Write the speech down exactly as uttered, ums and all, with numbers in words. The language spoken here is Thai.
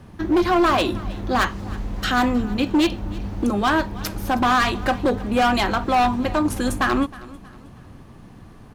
ไม่เท่าไหร่หลักพันนิดๆหนูว่าสบายกระปุกเดียวเนี่ยรับรองไม่ต้องซื้อซ้ำ